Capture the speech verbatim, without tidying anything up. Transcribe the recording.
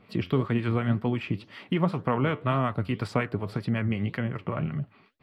и что вы хотите взамен получить. И вас отправляют на какие-то сайты вот с этими обменниками виртуальными.